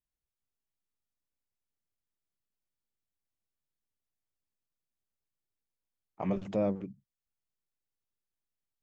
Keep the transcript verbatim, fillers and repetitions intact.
عملتها ب-